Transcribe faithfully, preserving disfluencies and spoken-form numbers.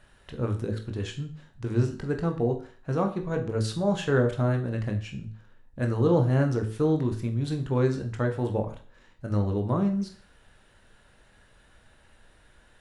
of the expedition, the visit to the temple has occupied but a small share of time and attention, and the little hands are filled with the amusing toys and trifles bought, and the little minds